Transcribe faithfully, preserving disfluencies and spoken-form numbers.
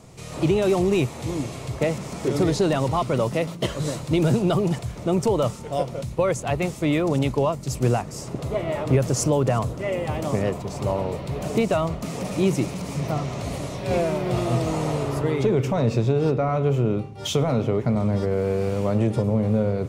一定要用力。嗯 ，OK， 特别是两个 popper 的 ，OK， OK， 你们能能做的。好 ，Boris, I think for you when you go up, just relax. Yeah, yeah, yeah. You have to slow down. Yeah, yeah, yeah I know. Okay, just slow. 低档 ，easy. 这个创意其实是大家就是吃饭的时候看到那个《玩具总动员》的